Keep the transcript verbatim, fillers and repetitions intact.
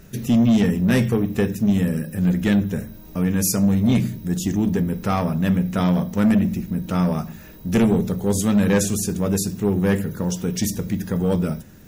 В jeftinije i najkvalitetnije energente, ali ne samo i njih, već i rude metala, nemetala, plemenitih metala, drvo, takozvane resurse dvadeset prvog veka kao što je čista pitka voda,